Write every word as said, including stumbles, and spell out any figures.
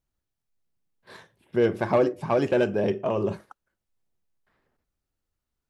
في في حوالي في حوالي ثلاث دقايق اه والله.